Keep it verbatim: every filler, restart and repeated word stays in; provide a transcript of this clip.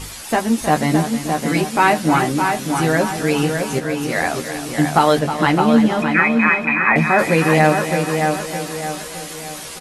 seven seven three five one zero three zero zero and follow the Climbing in Heels iHeartRadio.